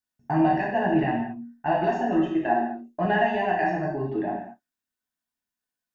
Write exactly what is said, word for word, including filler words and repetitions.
al mercat de l'Aviram, a la plaça de l'Hospital, on ara hi ha la Casa de Cultura.